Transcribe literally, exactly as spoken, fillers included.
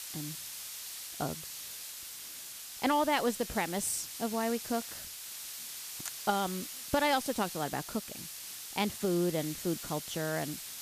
and Uggs. And all that was the premise of why we cook. Um, but I also talked a lot about cooking and food and food culture and